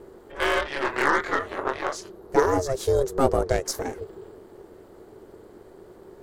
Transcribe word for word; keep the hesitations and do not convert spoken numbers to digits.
Uh, in America, yeah, yes. Guy's a huge Bobo Dykes fan.